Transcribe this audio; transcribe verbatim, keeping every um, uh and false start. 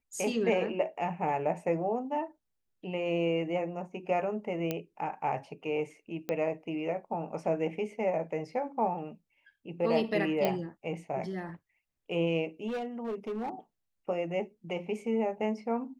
Sí, Este, ¿verdad? la, ajá, la segunda le diagnosticaron T D A H, que es hiperactividad con, o sea, déficit de atención con Con hiperactividad, hiperactividad. exacto. Ya. Eh, y el último fue de- déficit de atención